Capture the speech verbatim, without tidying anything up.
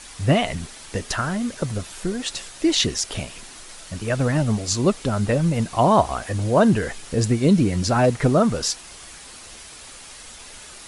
Then the time of the first fishes came, and the other animals looked on them in awe and wonder as the Indians eyed Columbus.